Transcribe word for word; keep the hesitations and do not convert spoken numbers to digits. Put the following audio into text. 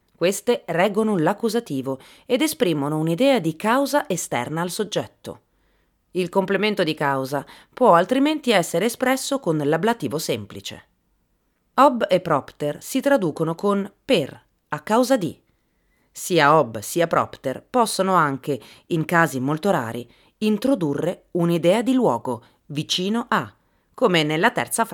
Queste reggono l'accusativo ed esprimono un'idea di causa esterna al soggetto. Il complemento di causa può altrimenti essere espresso con l'ablativo semplice. Ob e propter si traducono con per, a causa di. Sia ob sia propter possono anche, in casi molto rari, introdurre un'idea di luogo, vicino a, come nella terza frase.